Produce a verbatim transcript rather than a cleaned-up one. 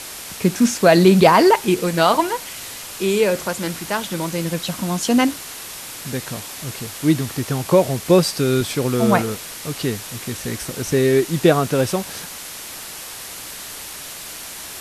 que tout soit légal et aux normes. Et euh, trois semaines plus tard, je demandais une rupture conventionnelle. D'accord, ok. Oui, donc tu étais encore en poste euh, sur le... Ouais. Ok, ok, c'est, extra... c'est hyper intéressant.